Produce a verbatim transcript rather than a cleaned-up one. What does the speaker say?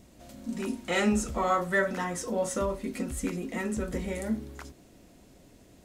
The ends are very nice also, if you can see the ends of the hair.